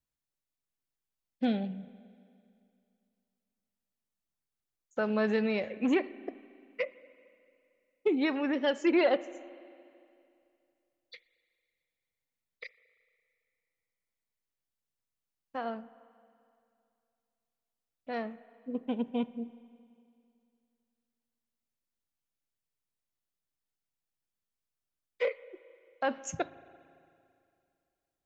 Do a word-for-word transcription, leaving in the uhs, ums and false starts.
हम्म। समझ नहीं है ये। ये मुझे हंसी है। हाँ। हाँ। अच्छा।